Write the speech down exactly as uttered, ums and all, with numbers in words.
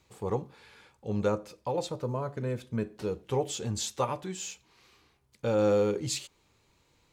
Waarom? Omdat alles wat te maken heeft met uh, trots en status uh, is